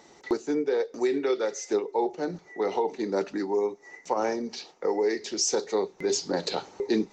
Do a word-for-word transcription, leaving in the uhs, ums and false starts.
Within the window that's still open, we're hoping that we will find a way to settle this matter. In